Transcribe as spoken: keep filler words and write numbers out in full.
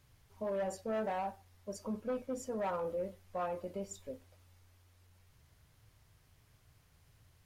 Hoyerswerda was completely surrounded by the district.